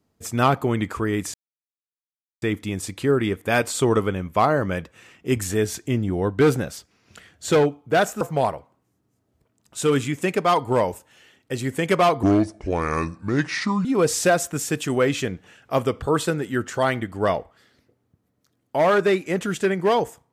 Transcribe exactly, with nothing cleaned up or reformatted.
It's not going to create safety and security if that sort of an environment exists in your business. So that's the model. So as you think about growth, as you think about growth plan, make sure you assess the situation of the person that you're trying to grow. Are they interested in growth?